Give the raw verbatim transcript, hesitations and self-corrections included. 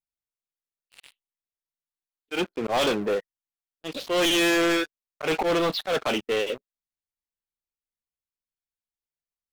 するっていうのはあるんで、なんかそういうアルコールの力借りて、